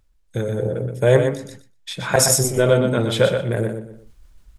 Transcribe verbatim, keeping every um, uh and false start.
آه، فاهم. مش حاسس ان انا انا شا... يعني